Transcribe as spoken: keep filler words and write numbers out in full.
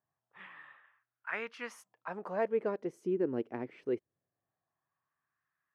I just I'm glad we got to see them, like, actually